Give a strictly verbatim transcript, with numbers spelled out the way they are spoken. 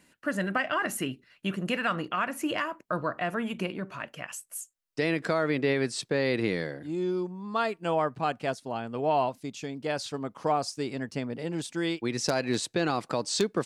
presented by Odyssey. You can get it on the Odyssey app or wherever you get your podcasts. Dana Carvey and David Spade here. You might know our podcast Fly on the Wall, featuring guests from across the entertainment industry. We decided to do a spinoff called Super